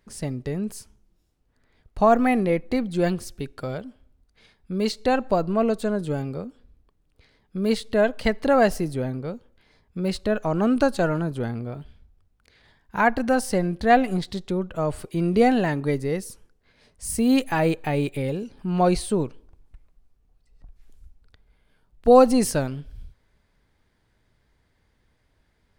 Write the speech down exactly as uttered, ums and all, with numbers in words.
sentence. For my native Juang speaker, Mister Padmalochana Juang, Mister Khetravasi Juang, Mister Anantacharana Juang. At the Central Institute of Indian Languages, C I I L, Mysore. Position.